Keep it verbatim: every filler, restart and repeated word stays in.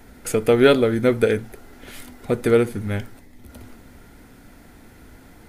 طب يلا بينا، نبدأ انت. حط بلد في دماغك.